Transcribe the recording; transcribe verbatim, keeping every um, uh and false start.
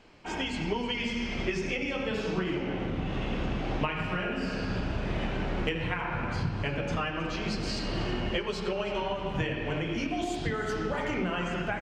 These movies, is any of this real? My friends, it happened at the time of Jesus. It was going on then. When the evil spirits recognized the fact